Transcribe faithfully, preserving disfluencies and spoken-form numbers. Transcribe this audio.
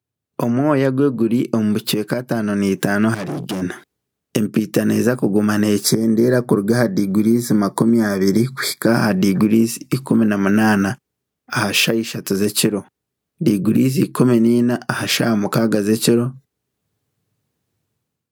Omwoyo gwe guri omu bicweka ataano n'etaano ahari igana. Empeta neeza kuguma nechendeera kuruga aha diguri makumi abiri kuhika aha diguri ikumi na munaana aha shaaha ishatu z'ekiro, diguri ikumi niina aha shaaha mukaaga z'ekiro.